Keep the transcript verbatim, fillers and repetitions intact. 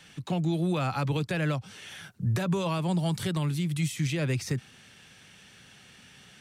Kangourou à, à bretelles. Alors, d'abord, avant de rentrer dans le vif du sujet avec cette